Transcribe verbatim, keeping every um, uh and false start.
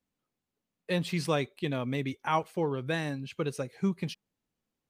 and she's like, you know, maybe out for revenge, but it's like, who can she